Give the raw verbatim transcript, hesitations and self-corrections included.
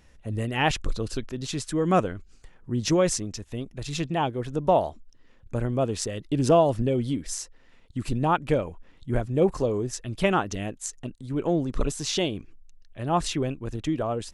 And then Ashbuttel took the dishes to her mother, rejoicing to think that she should now go to the ball. But her mother said, "It is all of no use. You cannot go. You have no clothes and cannot dance, and you would only put us to shame." And off she went with her two daughters